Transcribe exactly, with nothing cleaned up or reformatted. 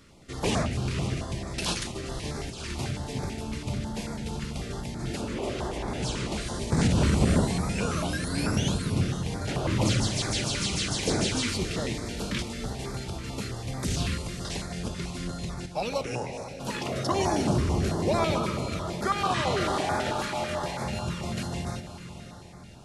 All up. Two, one, go!